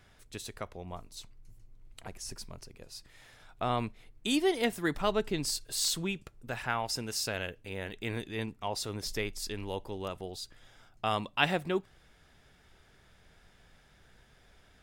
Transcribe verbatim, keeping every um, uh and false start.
just a couple of months, like six months, I guess. Um, even if the Republicans sweep the House and the Senate, and in, in also in the states in local levels, um, I have no